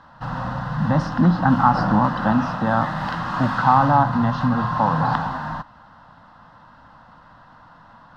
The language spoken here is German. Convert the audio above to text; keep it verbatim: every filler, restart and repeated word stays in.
Westlich an Astor grenzt der Ocala National Forest.